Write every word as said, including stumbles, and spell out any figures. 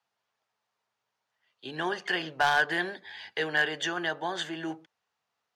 Inoltre il Baden è una regione a buon sviluppo